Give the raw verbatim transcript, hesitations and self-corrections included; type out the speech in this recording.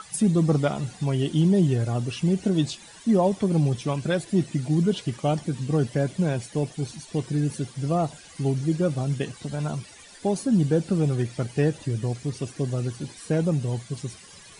Svi dobar dan, moje ime je Radoš Mitrović i u Autogramu ću vam predstaviti gudački kvartet broj petnaest opus sto trideset dva Ludviga van Beethovena. Poslednji Beethovenovi kvarteti od opusa sto dvadeset sedam do opusa